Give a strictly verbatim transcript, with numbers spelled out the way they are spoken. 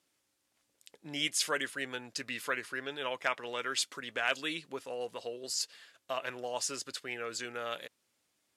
needs Freddie Freeman to be Freddie Freeman in all capital letters pretty badly with all of the holes uh, and losses between Ozuna